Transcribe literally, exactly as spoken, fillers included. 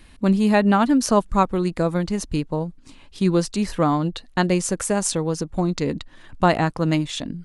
When he had not himself properly governed his people, he was dethroned, and a successor was appointed by acclamation.